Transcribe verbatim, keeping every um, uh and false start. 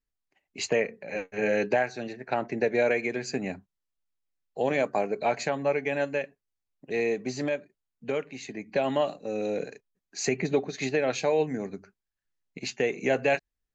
İşte e, ders öncesi kantinde bir araya gelirsin ya. Onu yapardık. Akşamları genelde e, bizim ev dört kişilikti ama e, sekiz dokuz kişiden aşağı olmuyorduk. İşte ya ders